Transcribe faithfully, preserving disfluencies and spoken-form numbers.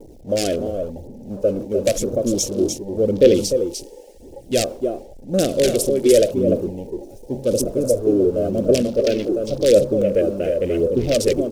maailma, tämän kaksituhattakuusi vuoden peliksi. Ja, ja mä oikeastaan vieläkin niin tykkään tästä aivan hulluna, ja mä oon pelannut tätä niin satoja tunteja tätä peliä, ja tuhansia